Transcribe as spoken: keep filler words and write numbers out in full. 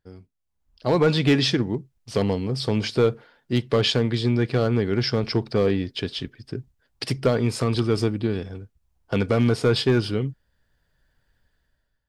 Evet. Ama bence gelişir bu zamanla. Sonuçta ilk başlangıcındaki haline göre şu an çok daha iyi ChatGPT. Bir tık daha insancıl yazabiliyor yani. Hani ben mesela şey yazıyorum.